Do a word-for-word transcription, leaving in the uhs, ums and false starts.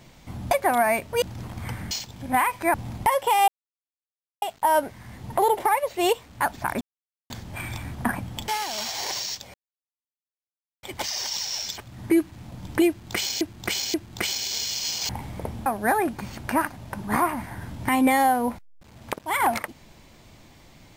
It's alright. We... That girl. Okay. Um, a little privacy. Oh, sorry. Okay. So. Boop, boop, boop, boop, boop. Oh, really? Just got bladder. I know. Wow.